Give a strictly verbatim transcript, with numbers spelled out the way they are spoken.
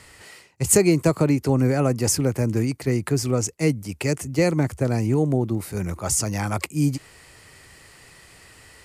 Egy szegény takarítónő eladja születendő ikrei közül az egyiket gyermektelen, jómódú főnökasszonyának, így